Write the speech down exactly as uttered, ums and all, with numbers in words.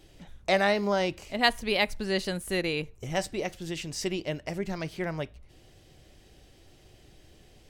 And I'm like... It has to be Exposition City. It has to be Exposition City. And every time I hear it, I'm like...